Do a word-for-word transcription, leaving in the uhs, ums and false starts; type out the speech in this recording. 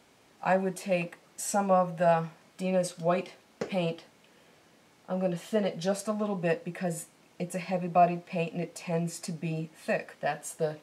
I would take some of the Dina's white paint. I'm going to thin it just a little bit because it's a heavy-bodied paint and it tends to be thick. That's the